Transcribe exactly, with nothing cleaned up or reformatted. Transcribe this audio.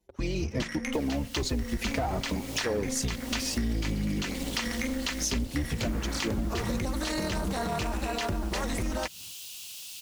Qui è tutto molto semplificato, cioè si, si semplificano, ci sono